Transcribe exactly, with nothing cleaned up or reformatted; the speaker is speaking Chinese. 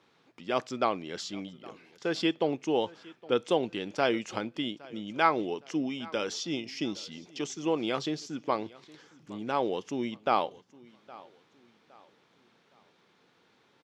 比较知道你的心意了。这些动作的重点在于传递你让我注意的信讯息，就是说你要先释放你让我注意到